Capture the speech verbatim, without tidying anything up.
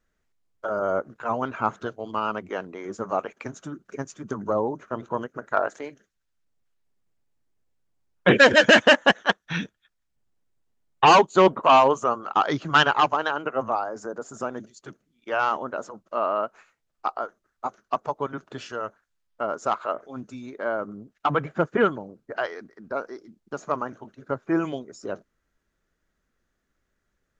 äh, grauenhafte Romane gern lese. Warte, kennst du, kennst du The Road von Cormac McCarthy? Auch so grausam. Ich meine, auf eine andere Weise. Das ist eine Dystopie, ja, und also äh, ap apokalyptische äh, Sache. Und die, ähm, aber die Verfilmung, äh, das war mein Punkt, die Verfilmung ist ja